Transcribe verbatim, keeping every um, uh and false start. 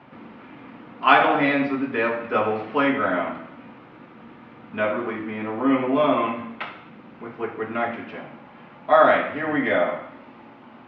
Idle hands are the de devil's playground. Never leave me in a room alone with liquid nitrogen. All right, here we go.